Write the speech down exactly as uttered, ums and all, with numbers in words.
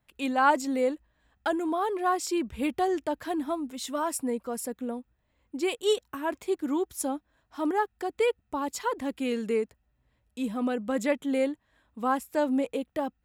इलाज लेल अनुमान राशि भेटल तखन हम विश्वास नहि कऽ सकलहुँ जे ई आर्थिक रूपसँ हमरा कतेक पाछाँ धकेल देत। ई हमर बजट लेल वास्तवमे एकटा